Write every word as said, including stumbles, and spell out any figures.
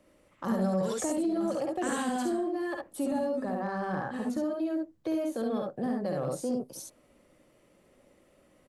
あの光のやっぱり波長が違うから、波長によってそのなんだろう、しん